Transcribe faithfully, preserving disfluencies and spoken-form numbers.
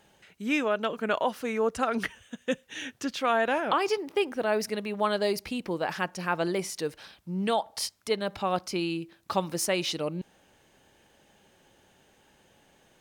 you are not going to offer your tongue to try it out. I didn't think that I was going to be one of those people that had to have a list of not dinner party conversation or